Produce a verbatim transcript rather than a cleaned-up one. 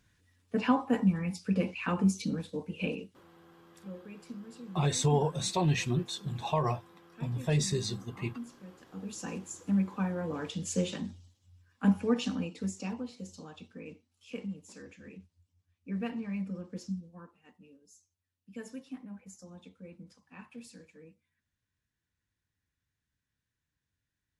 that help veterinarians predict how these tumors will behave. Low-grade tumors are I saw astonishment and horror on the faces of the people. Spread to other sites and require a large incision. Unfortunately, to establish histologic grade, kit needs surgery. Your veterinarian delivers more bad news. Because we can't know histologic grade until after surgery,